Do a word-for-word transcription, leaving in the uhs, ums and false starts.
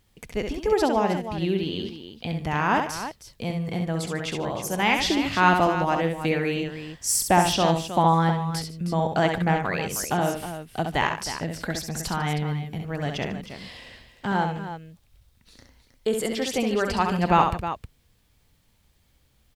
I think there was a lot of beauty in that, in, in those rituals. And I actually have a lot of very special, fond, mo- like memories of, of that, of Christmas time and, and religion. Um, it's interesting you were talking about